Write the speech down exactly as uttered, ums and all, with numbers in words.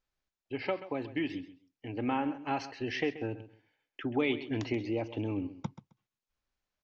The shop was busy, and the man asked the shepherd to wait until the afternoon.